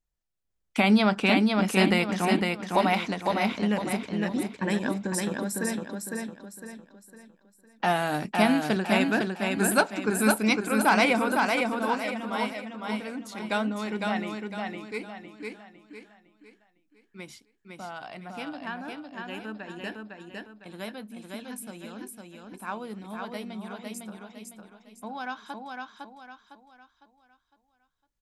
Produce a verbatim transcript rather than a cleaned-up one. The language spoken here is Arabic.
كأن يا مكان يا سادة يا كرام وما يحلى وما يحلى عليه أفضل الصلاة والسلام. آه كان آه في الغابة بالظبط. كنت مستنياك ترد عليا هدى عليا هدى عليا لازم تشجعه ان هو يرد عليك. ماشي ماشي. فالمكان بتاعنا الغابة بعيدة بعيدة الغابة دي الغابة صياد صياد متعود ان هو دايما يروح دايما يروح يصطاد. هو راح هو راح